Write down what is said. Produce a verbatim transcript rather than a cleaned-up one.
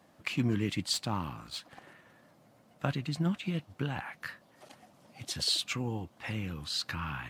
accumulated stars. But it is not yet black. It's a straw-pale sky.